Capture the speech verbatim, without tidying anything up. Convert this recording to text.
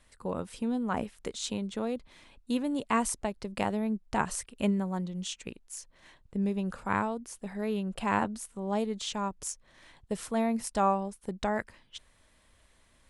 of human life that she enjoyed, even the aspect of gathering dusk in the London streets. The moving crowds, the hurrying cabs, the lighted shops, the flaring stalls, the dark